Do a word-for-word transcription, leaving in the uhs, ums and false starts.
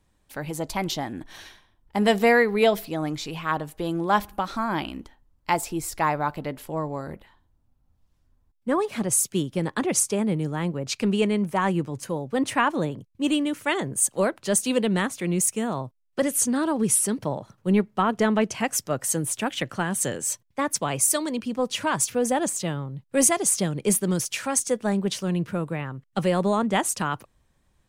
for his attention, and the very real feeling she had of being left behind as he skyrocketed forward. Knowing how to speak and understand a new language can be an invaluable tool when traveling, meeting new friends, or just even to master a new skill. But it's not always simple when you're bogged down by textbooks and structured classes. That's why so many people trust Rosetta Stone. Rosetta Stone is the most trusted language learning program, available on desktop